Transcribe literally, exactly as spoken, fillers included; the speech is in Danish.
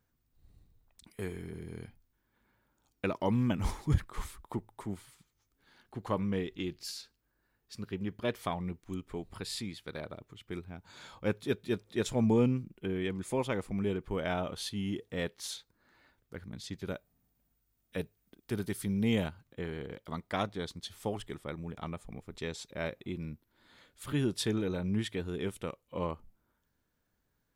Øh, eller om man overhovedet kunne, kunne, kunne, kunne komme med et sådan rimelig bredt favnende bud på præcis, hvad det er, der er på spil her. Og jeg, jeg, jeg, jeg tror, måden, øh, jeg vil foretrække at formulere det på, er at sige, at, hvad kan man sige, det der, at det, der definerer øh, avantgarde-jazzen til forskel for alle mulige andre former for jazz, er en frihed til, eller en nysgerrighed efter at